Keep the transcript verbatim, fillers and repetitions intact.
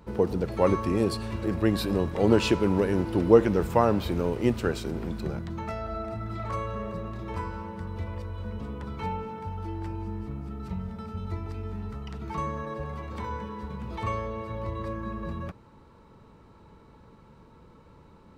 Important the quality is, it brings you know ownership and to work in their farms, you know, interest in, into that.